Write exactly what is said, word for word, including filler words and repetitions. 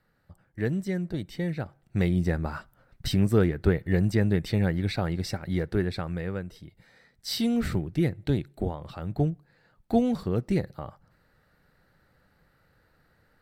人间对天上没意见吧？平仄也对，人间对天上一个上一个下也对得上，没问题。清暑殿对广寒宫，宫和殿啊，